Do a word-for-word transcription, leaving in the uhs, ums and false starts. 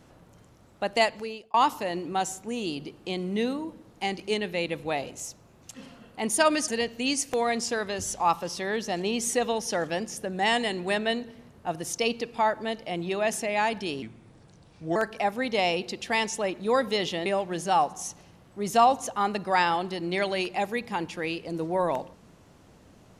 but that we often must lead in new and innovative ways. And so, Mister President, these Foreign Service officers and these civil servants, the men and women of the State Department and U S A I D, work every day to translate your vision into real results, results on the ground in nearly every country in the world.